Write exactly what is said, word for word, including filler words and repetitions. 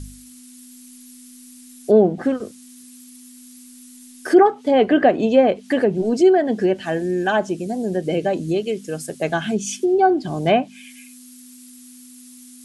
어, 그 그렇대. 그러니까 이게, 그러니까 요즘에는 그게 달라지긴 했는데 내가 이 얘기를 들었을 때가 한 십 년 전에